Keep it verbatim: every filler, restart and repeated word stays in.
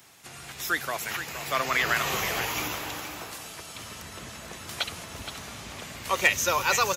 Street crossing, so I don't want to get ran over. Okay, so okay. as I was